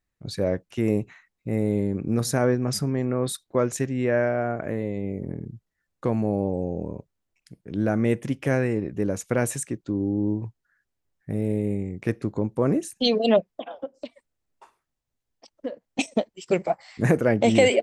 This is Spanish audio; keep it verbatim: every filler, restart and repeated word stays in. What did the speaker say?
O sea que eh, no sabes más o menos cuál sería eh, como la métrica de, de las frases que tú, eh, que tú compones. Y bueno, disculpa, es que Tranquila. di-